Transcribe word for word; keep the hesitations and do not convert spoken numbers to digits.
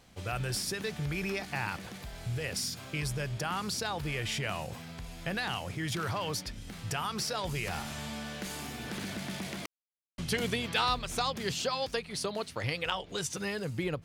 on the Civic Media app. This is the Dom Salvia Show. And now, here's your host, Dom Salvia. To the Dom Salvia Show. Thank you so much for hanging out, listening, and being a